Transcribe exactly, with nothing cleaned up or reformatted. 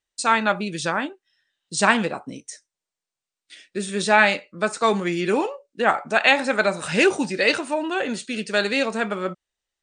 zijn naar wie we zijn, zijn we dat niet. Dus we zijn, wat komen we hier doen? Ja, daar ergens hebben we dat een heel goed idee gevonden. In de spirituele wereld hebben we